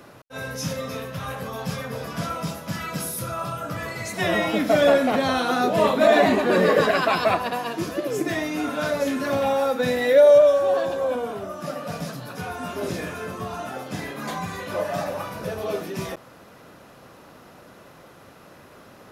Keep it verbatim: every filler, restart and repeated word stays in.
Stephen Darby, baby! Stephen Darby, oh!